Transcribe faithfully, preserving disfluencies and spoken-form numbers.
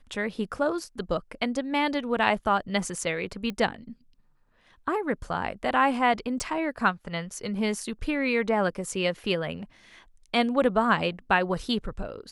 He closed the book and demanded what I thought necessary to be done. I replied that I had entire confidence in his superior delicacy of feeling, and would abide by what he proposed.